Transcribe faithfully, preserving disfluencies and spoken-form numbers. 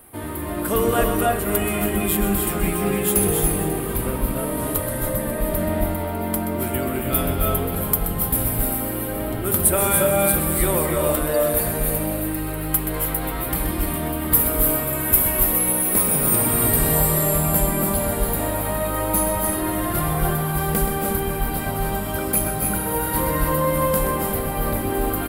Collect thy dreams, use dreams to will you remember the times of your life?